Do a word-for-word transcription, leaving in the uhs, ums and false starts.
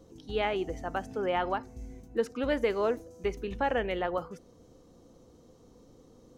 sequía y desabasto de agua, los clubes de golf despilfarran el agua justa.